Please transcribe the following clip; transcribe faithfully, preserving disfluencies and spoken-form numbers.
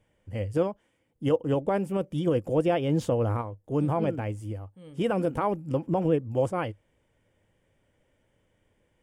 嘿，所以有有关什么诋毁国家元首啦、吼军方的代志啊，迄当阵头拢拢会无啥。